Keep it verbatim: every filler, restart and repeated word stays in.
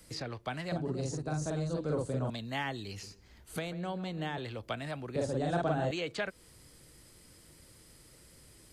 Los panes de hamburguesa están saliendo pero fenomenales, fenomenales los panes de hamburguesa. Ya en la panadería echar